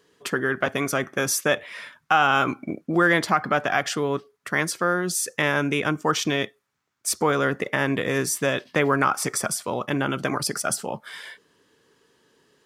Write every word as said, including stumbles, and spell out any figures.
triggered by things like this, that um, we're going to talk about the actual transfers, and the unfortunate spoiler at the end is that they were not successful, and none of them were successful.